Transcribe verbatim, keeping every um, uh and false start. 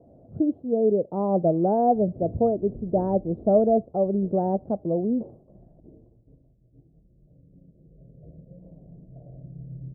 Appreciated all the love and support that you guys have showed us over these last couple of weeks.